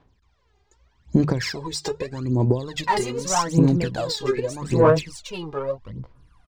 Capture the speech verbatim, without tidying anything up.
Um cachorro está pegando uma bola de tênis em um pedaço de grama verde.